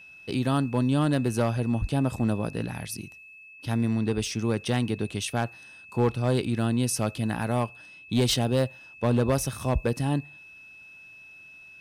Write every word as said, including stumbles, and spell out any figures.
ایران بنیان به ظاهر محکم خانواده لرزید. کمی مونده به شروع جنگ دو کشور، کردهای ایرانی ساکن عراق یه شبه با لباس خواب به تن